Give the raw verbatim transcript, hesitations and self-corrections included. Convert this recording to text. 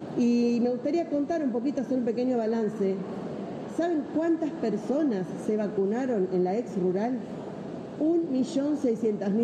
Y me gustaría contar un poquito, hacer un pequeño balance. ¿Saben cuántas personas se vacunaron en la ex rural? un millón seiscientas mil